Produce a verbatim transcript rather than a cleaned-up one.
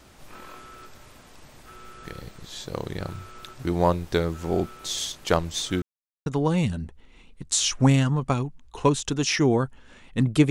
Okay, so yeah, we want the Volt's jumpsuit. To the land, it swam about close to the shore and giving